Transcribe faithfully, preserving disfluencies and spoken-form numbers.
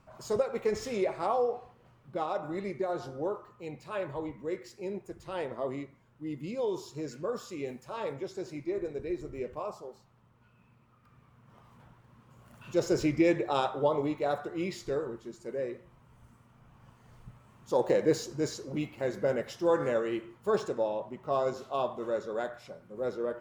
so that we can see how God really does work in time, how he breaks into time, how he reveals his mercy in time, just as he did in the days of the apostles. Just as he did uh, one week after Easter, which is today. So, okay, this, this week has been extraordinary, first of all, because of the resurrection. The resurrection